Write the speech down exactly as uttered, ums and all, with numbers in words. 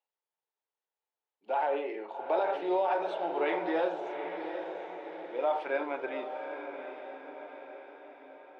ده حقيقي. خد بالك في واحد اسمه ابراهيم دياز بيلعب في ريال مدريد.